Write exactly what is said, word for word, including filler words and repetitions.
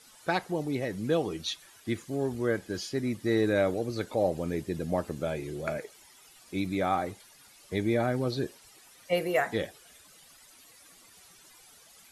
back when we had millage, before we were at the city did, uh, what was it called when they did the market value? Uh, A V I? A V I, was it? A V I. Yeah.